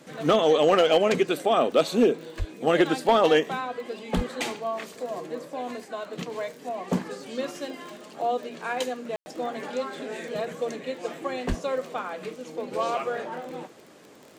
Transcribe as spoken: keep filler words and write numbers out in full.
No, I want to. I want to get this filed. That's it. I want to get this filed. Eh? Filed because you're using the wrong form. This form is not the correct form. It's missing all the item that's going to get you. That's going to get the friend certified. This is for Robert